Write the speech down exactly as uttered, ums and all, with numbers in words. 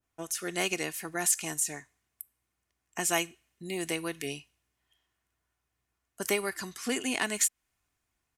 results were negative for breast cancer, as I knew they would be. But they were completely unexpected.